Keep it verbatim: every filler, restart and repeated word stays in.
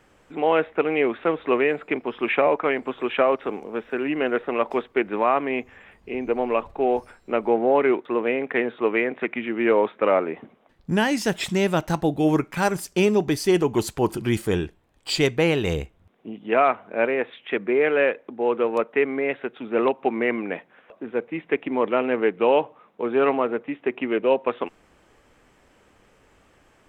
Z moje strani vsem slovenskim poslušalkam in poslušalcem veseli me, da sem lahko spet z vami in da bom lahko nagovoril Slovenke in Slovence, ki živijo v Avstraliji. Naj začneva ta pogovor kar z eno besedo, gospod Riefel. Čebele. Ja, res, čebele bodo v tem mesecu zelo pomembne. Za tiste, ki morda ne vedo, oziroma za tiste, ki vedo, pa so